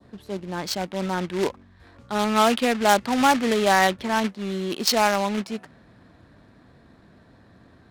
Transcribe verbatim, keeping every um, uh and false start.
subsegna shatonandu nga kebla thongma dile ya kirangi ichara wanguti